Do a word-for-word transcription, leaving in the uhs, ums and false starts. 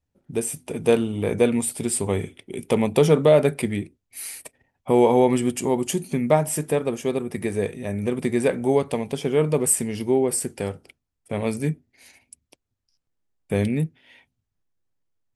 ده ست ده ال... ده المستطيل الصغير. ال تمنتاشر بقى ده الكبير. هو هو مش بتش... هو بتشوت من بعد ستة ياردة بشويه ضربة الجزاء، يعني ضربة الجزاء جوه ال تمنتاشر ياردة بس مش جوه ال ستة ياردة. فاهم قصدي؟ فاهمني؟